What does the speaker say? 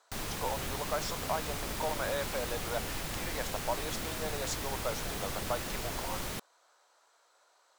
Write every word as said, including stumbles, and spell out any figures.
On julkaissut aiemmin kolme E P-levyä. Kirjasta paljastui neljäs julkaisu nimeltä Kaikki mukaan.